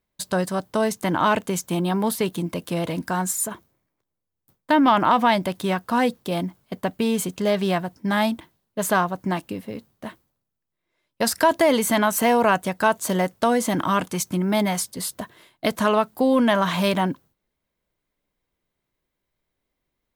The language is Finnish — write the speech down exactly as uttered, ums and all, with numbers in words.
verkostoitua toisten artistien ja musiikintekijöiden kanssa. Tämä on avaintekijä kaikkeen, että biisit leviävät näin ja saavat näkyvyyttä. Jos kateellisena seuraat ja katselet toisen artistin menestystä, et halua kuunnella heidän